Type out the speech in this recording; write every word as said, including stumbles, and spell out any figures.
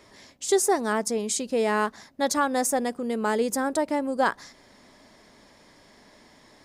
ရှစ်ဆယ့်ငါးကြိမ်ရှိခဲ့ရာနှစ်ထောင်နှစ်ဆယ့်နှစ်ခုနှစ်မှာလေကြောင်းတိုက်ခိုက်မှုက